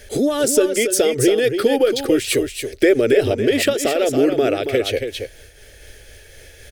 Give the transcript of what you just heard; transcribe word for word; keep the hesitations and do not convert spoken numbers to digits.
હું આ સંગીત સાંભળીને ખૂબ જ ખુશ છું. તે મને હંમેશા સારા મૂડમાં રાખે છે.